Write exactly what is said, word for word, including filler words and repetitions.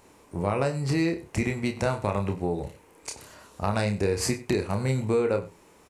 வளைஞ்சு திரும்பி தான் பறந்து போகும். ஆனால் இந்த சிட்டு ஹம்மிங் பேர்டை